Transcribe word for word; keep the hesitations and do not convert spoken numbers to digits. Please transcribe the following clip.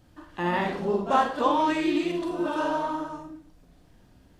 Un gros bâton il y trouva,